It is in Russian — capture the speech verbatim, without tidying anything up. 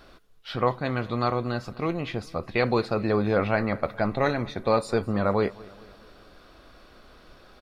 Широкое международное сотрудничество требуется для удержания под контролем ситуации в мировой